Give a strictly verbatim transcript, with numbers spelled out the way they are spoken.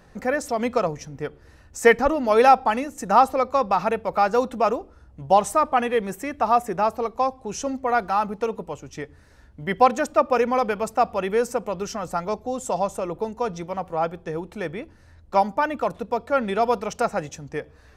संख्यार श्रमिक रहउछन्ते सेठारु मैला पानी सीधासलख बाहर पका जाउथबारु वर्षा पानी रे मिसी ताहा सीधासलख कुसुमपड़ा गाँ भितर को पशुछे। विपर्यस्त परिमल व्यवस्था परिवेश प्रदूषण सांगकु शह शह लोकों जीवन प्रभावित हेउथिले भी कंपानी कर्तृपक्ष नीरव द्रष्टा साजिछन्ते।